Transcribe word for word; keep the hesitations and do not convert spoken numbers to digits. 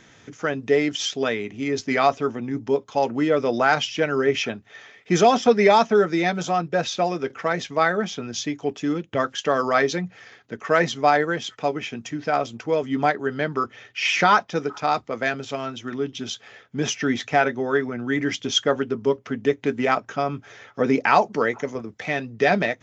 friend Dave Slade. He is the author of a new book called We Are the Last Generation. He's also the author of the Amazon bestseller, The Christ Virus, and the sequel to it, Dark Star Rising. The Christ Virus, published in two thousand twelve, you might remember, shot to the top of Amazon's religious mysteries category when readers discovered the book predicted the outcome or the outbreak of a pandemic